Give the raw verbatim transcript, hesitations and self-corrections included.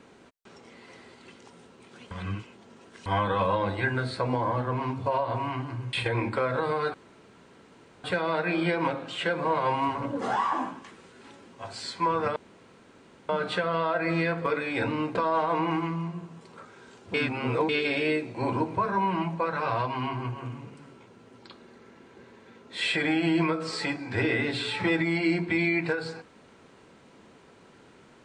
नारायण समारंभां शंकराचार्यमध्यमाम् अस्मदाचार्यपर्यन्तां वन्दे गुरुपरम्पराम् श्रीमत्सिद्धेश्वरी पीठस्थ